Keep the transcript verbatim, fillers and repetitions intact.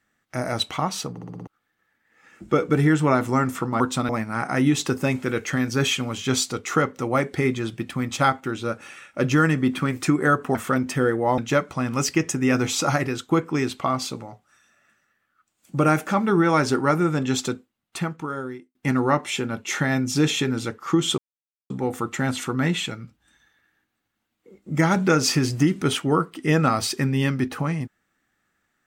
as possible. But but here's what I've learned from my works on it. I, I used to think that a transition was just a trip, the white pages between chapters, a, a journey between two airports. Friend Terry Wall, a jet plane. Let's get to the other side as quickly as possible. But I've come to realize that rather than just a temporary interruption, a transition is a crucible for transformation. God does his deepest work in us in the in-between.